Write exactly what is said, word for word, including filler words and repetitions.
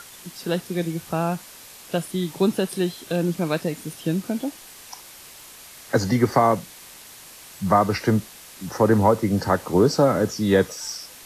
gibt es vielleicht sogar die Gefahr, dass die grundsätzlich äh, nicht mehr weiter existieren könnte? Also die Gefahr war bestimmt vor dem heutigen Tag größer, als sie jetzt